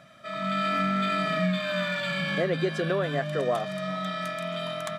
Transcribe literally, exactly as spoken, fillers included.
And it gets annoying after a while.